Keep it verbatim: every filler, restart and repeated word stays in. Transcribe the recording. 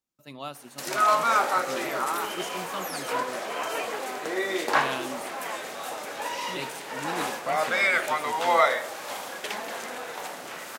nothing less. There's nothing less. Which can sometimes happen. And it's really depressing.